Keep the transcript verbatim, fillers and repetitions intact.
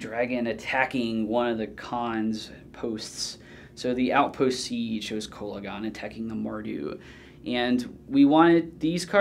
dragon attacking one of the Khan's posts. So the outpost siege shows Kolaghan attacking the Mardu. And we wanted these cards